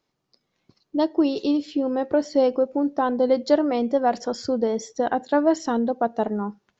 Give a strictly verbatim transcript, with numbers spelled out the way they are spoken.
Da qui il fiume prosegue puntando leggermente verso sud-est, attraversando Paternò.